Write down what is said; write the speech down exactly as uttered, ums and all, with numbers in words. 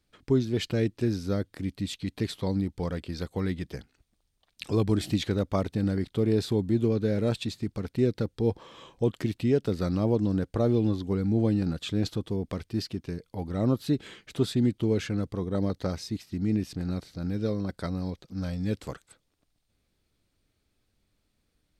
Поизвештаите за критички текстуални пораки за колегите. Лабористичката партија на Викторија се обидува да ја расчисти партијата по откритијата за наводно неправилно зголемување на членството во партиските ограноци, што се имитуваше на програмата шестдесет Minutes минатата недела на каналот Nine Network.